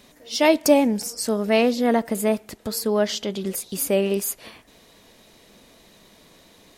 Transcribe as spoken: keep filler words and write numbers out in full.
Schai temps survescha la casetta persuosta dils isegls.